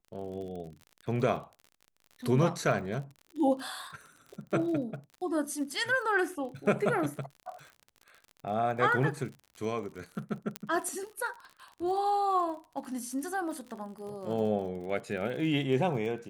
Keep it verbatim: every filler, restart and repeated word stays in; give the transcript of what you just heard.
어, 정답. 정답. 도너츠 아니야? 뭐, 오, 어, 나 지금 찐으로 놀랐어. 어떻게 알았어? 아, 내가 아, 도너츠를 좋아하거든. 아, 진짜? 와. 아, 근데 진짜 잘 맞췄다, 방금. 어, 맞지. 어, 예- 예상 외였지.